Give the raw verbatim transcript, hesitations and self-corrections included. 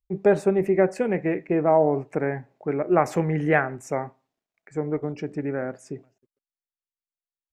Impersonificazione che, che va oltre quella- la somiglianza, che sono due concetti diversi.